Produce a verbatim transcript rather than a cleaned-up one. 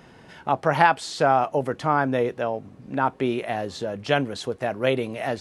Uh, perhaps uh, over time they, they'll not be as uh, generous with that rating as